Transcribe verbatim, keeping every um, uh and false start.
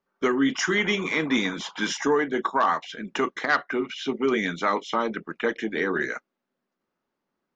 The retreating Indians destroyed the crops and took captive civilians outside the protected area.